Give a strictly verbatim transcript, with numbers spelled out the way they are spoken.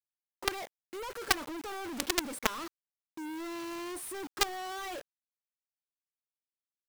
これ、中からコントロールできるんですか？うわー、すっごい。